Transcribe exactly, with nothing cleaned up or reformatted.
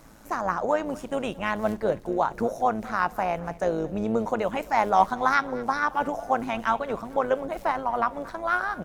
สาระเว้ยมึงคิดดูดิงานวันเกิดกูอะทุกคนพาแฟนมาเจอมีมึงคนเดียวให้แฟนรอข้างล่างมึงบ้าป่ะทุกคนแฮงเอาท์กันอยู่ข้างบนแล้วมึงให้แฟนรอรับมึงข้างล่าง